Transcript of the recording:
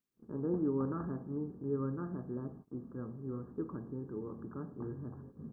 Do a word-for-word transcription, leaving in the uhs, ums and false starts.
and then you will not have mean you will not have less wisdom. You will still continue to work because you have